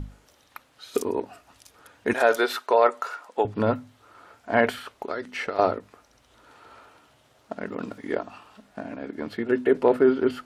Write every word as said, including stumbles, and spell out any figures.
So it has this cork opener and it's quite sharp. I don't know, yeah. And as you can see, the tip of it is